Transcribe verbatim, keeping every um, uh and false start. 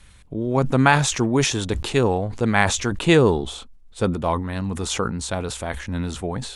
"What the master wishes to kill, the master kills," said the dog man with a certain satisfaction in his voice.